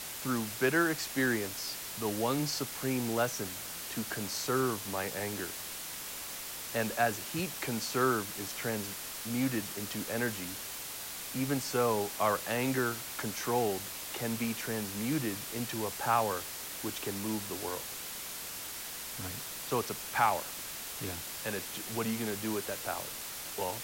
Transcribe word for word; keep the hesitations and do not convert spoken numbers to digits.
through bitter experience, the one supreme lesson to conserve my anger. And as heat conserved is transmuted into energy, even so our anger controlled can be transmuted into a power which can move the world. Right. So it's a power. Yeah. And it, what are you going to do with that power? Well,